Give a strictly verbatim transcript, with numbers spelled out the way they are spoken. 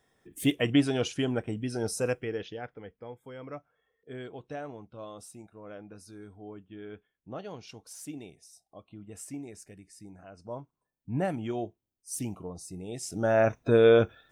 egy bizonyos filmnek egy bizonyos szerepére, és jártam egy tanfolyamra, ott elmondta a szinkronrendező, hogy nagyon sok színész, aki ugye színészkedik színházban, nem jó szinkronszínész, mert